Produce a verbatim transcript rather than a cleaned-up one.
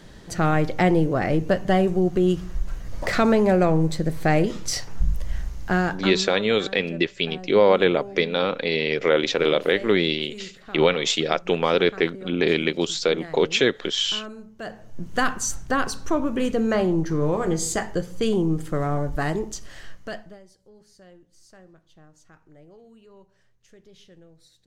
tide anyway, but they will be coming along to the fete. diez años, en definitiva vale la pena eh, realizar el arreglo y, y bueno, y si a tu madre te, le, le gusta el coche, pues... But that's, that's probably the main draw and has set the theme for our event, but there's also so much else happening. All your traditional stuff.